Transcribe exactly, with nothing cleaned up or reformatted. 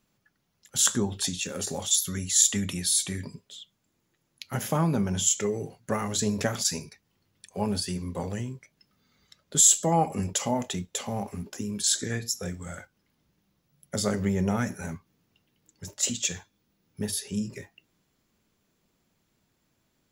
A school teacher has lost three studious students. I found them in a store, browsing, gassing. One is even bullying. The Spartan, tarted, tartan-themed skirts they wear, as I reunite them with teacher Miss Heger.